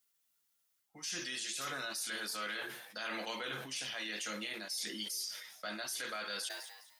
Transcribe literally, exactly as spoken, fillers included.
هوش دیجیتال نسل هزاره در مقابل هوش هیجانی نسل ایکس و نسل بعد از